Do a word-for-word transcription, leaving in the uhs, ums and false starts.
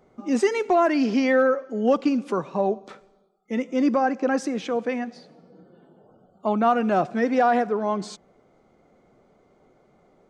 Is anybody here looking for hope? Any, anybody? Can I see a show of hands? Oh, not enough. Maybe I have the wrong...